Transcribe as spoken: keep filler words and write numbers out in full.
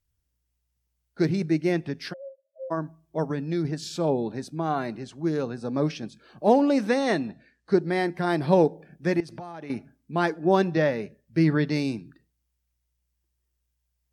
Could he begin to transform or renew his soul, his mind, his will, his emotions? Only then could mankind hope that his body might one day be redeemed.